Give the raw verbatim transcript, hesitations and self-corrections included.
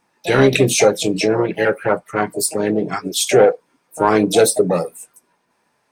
During construction, German aircraft practiced landing on the strip, flying just above.